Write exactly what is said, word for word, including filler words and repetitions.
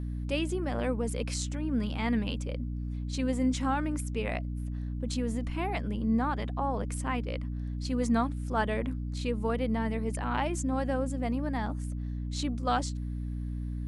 Daisy Miller was extremely animated. She was in charming spirits, but she was apparently not at all excited. She was not fluttered. She avoided neither his eyes nor those of anyone else. She blushed